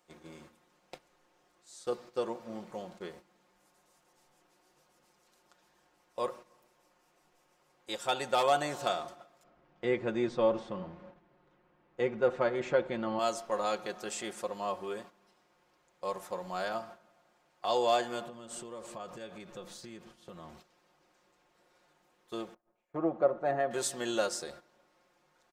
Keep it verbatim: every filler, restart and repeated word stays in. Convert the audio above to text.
सत्तर ऊंटों पे, और ये खाली दावा नहीं था। एक हदीस और सुनो। एक दफ़ा ईशा की नमाज़ पढ़ा के तशरीफ़ फरमा हुए और फरमाया, आओ आज मैं तुम्हें सूरह फातिहा की तफसीर सुनाऊँ। तो शुरू करते हैं बिस्मिल्लाह से।